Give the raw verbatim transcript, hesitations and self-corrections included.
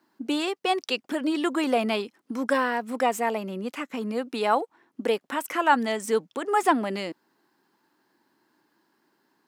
बे पेनकेकफोरनि लुगैलायनाय बुगा बुगा जालायनायनि थाखायनो बेयाव ब्रेकफास्ट खालामनो जोबोद मोजां मोनो।